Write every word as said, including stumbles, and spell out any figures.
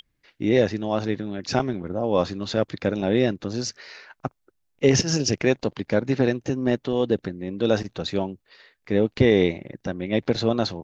y eh, así no va a salir en un examen, ¿verdad? O así no se va a aplicar en la vida. Entonces, a- ese es el secreto, aplicar diferentes métodos dependiendo de la situación. Creo que también hay personas o